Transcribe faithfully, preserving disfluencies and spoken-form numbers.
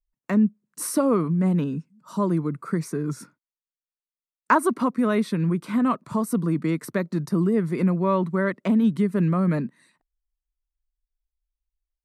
And so many Hollywood Chris's. As a population, we cannot possibly be expected to live in a world where at any given moment